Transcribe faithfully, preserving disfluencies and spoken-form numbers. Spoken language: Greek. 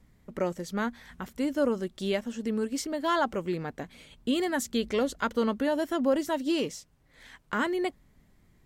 Πρόθεσμα, αυτή η δωροδοκία θα σου δημιουργήσει μεγάλα προβλήματα. Είναι ένας κύκλος από τον οποίο δεν θα μπορείς να βγεις. Αν είναι